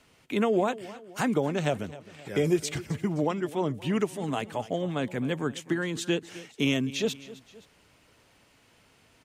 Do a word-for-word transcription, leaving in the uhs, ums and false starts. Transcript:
You know what? I'm going to heaven. Yes. And it's going to be wonderful and beautiful and like a home like I've never experienced it. And just